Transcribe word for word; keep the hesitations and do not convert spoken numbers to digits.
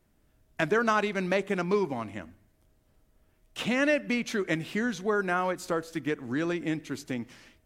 and they're not even making a move on him. Can it be true? And here's where now it starts to get really interesting.